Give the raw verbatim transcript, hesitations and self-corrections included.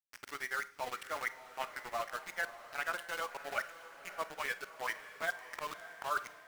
with a very solid showing on Super Wild Card Weekend, and I got to shout out the boy. He's my boy at this point. Let's post party.